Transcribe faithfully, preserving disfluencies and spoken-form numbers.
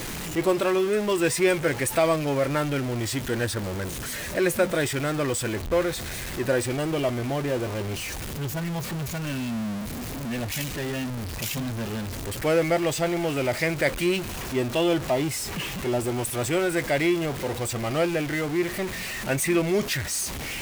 y contra los mismos de siempre que estaban gobernando el municipio en ese momento. Él está traicionando a los electores y traicionando la memoria de Remigio. ¿Los ánimos cómo están en, de la gente allá en Cajones de Real? Pues pueden ver los ánimos de la gente aquí y en todo el país, que las demostraciones de cariño por José Manuel del Río Virgen han sido muchas